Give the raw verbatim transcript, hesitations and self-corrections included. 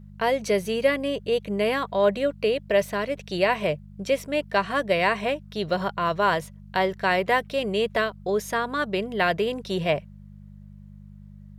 Al Jazeera ने एक नया ऑडियो टेप प्रसारित किया है जिसमें कहा गया है कि वह आवाज़ अल कायदा के नेता ओसामा बिन लादेन की है।